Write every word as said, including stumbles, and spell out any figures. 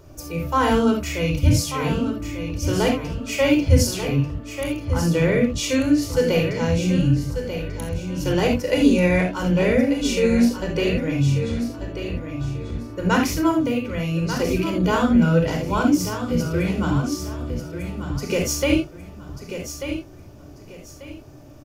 the file of trade history, select trade history. Under choose the data you need. Select a year under choose a date range. The maximum date range that you can download at once is three months. To get state, to get state,